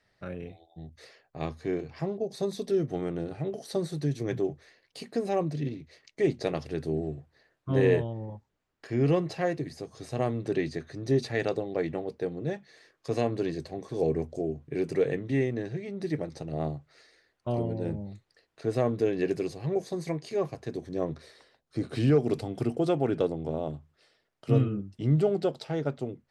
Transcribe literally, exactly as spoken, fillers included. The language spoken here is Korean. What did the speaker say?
아, 예. 어, 아, 그 한국 선수들 보면은 한국 선수들 중에도 키 큰 사람들이 꽤 있잖아, 그래도. 근데 어, 그런 차이도 있어. 그 사람들의 이제 근질 차이라던가 이런 것 때문에 그 사람들이 이제 덩크가 어렵고, 예를 들어 엔비에이는 흑인들이 많잖아. 그러면은 어, 그 사람들은 예를 들어서 한국 선수랑 키가 같아도 그냥 그 근력으로 덩크를 꽂아버리다던가, 그런 음, 인종적 차이가 좀